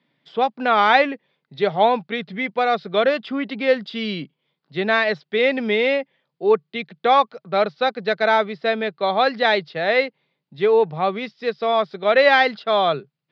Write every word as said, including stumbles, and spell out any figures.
स्वप्न आयल जे हम पृथ्वी पर असगरे छूटि गेल छी, जेना स्पेनमे ओ टिकटॉक दर्शक जकरा विषयमे कहल जाइत छै जे ओ भविष्यसँ असगरे आयल छल।